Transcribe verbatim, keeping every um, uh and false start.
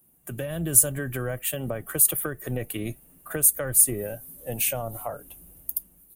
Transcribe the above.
The band is under direction by Christopher Kanicki, Chris Garcia, and Sean Hart.